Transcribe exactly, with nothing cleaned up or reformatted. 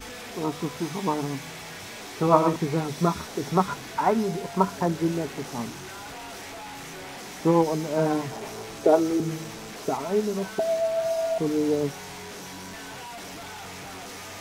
was du früher mal so habe ich gesagt, es macht, es macht eigentlich, es macht keinen Sinn mehr zu fahren. So, und äh, dann der eine noch, Kollege,